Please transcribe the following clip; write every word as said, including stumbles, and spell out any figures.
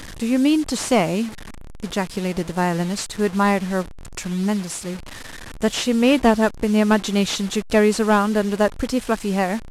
"Do you mean to say," ejaculated the violinist, who admired her tremendously, "that she made that up in the imagination she carries around under that pretty fluffy hair?"